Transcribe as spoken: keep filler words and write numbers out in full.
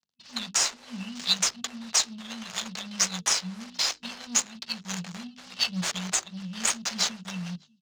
Nationen als internationale Organisation spielen seit ihrer Gründung ebenfalls eine wesentliche Rolle.